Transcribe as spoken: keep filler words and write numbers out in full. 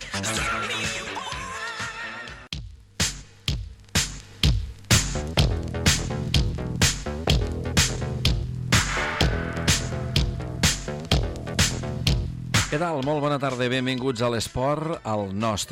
Què tal? Molt bona tarda i benvinguts a l'Esport, al nostre